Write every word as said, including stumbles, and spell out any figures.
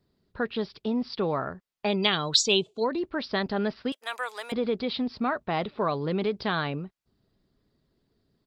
purchased in-store. And now save forty percent on the Sleep Number limited edition smart bed for a limited time.